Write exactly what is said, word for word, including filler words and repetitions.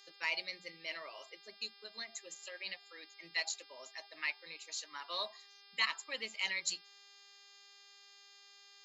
with vitamins and minerals. It's like the equivalent to a serving of fruits and vegetables at the micronutrition level. That's where this energy